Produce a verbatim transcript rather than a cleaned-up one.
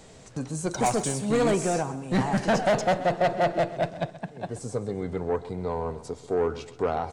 This is a costume This looks piece. really good on me, I have to tell you. This is something we've been working on. It's a forged brass